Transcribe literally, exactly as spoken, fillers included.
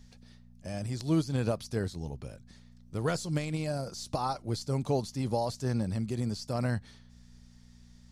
and he's losing it upstairs a little bit. The WrestleMania spot with Stone Cold Steve Austin and him getting the stunner,